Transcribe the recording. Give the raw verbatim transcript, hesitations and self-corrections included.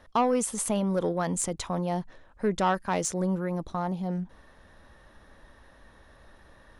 Always the same little one, said Tonya, her dark eyes lingering upon him.